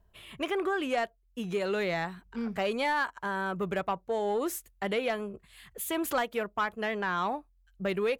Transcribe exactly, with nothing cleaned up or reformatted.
Ini kan gue lihat I G lo ya, hmm. kayaknya uh, beberapa post ada yang seems like your partner now. By the way,